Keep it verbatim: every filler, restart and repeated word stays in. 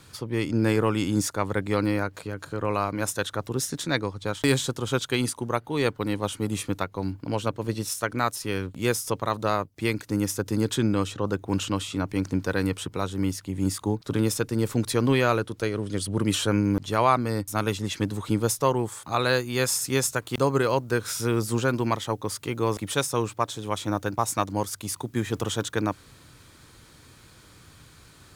sobie innej roli Ińska w regionie, jak, jak rola miasteczka turystycznego, chociaż jeszcze troszeczkę Ińsku brakuje, ponieważ mieliśmy taką, no można powiedzieć, stagnację. Jest co prawda piękny, niestety nieczynny ośrodek łączności na pięknym terenie przy plaży miejskiej w Ińsku, który niestety nie funkcjonuje, ale tutaj również z burmistrzem działamy. Znaleźliśmy dwóch inwestorów, ale jest, jest taki dobry oddech z, z Urzędu Marszałkowskiego i przestał już patrzeć właśnie na ten pas nadmorski, skupił się troszeczkę na